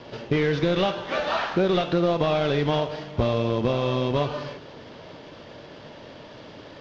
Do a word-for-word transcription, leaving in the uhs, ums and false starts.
Here's good luck, good luck, good luck to the barley mow. Bo, bo, bo.